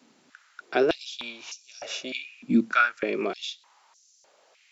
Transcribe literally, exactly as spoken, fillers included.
I like his Yashi Yuka very much.